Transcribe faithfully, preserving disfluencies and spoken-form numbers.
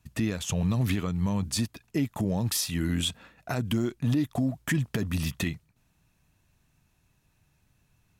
à son environnement dite éco-anxieuse, à de l'éco-culpabilité.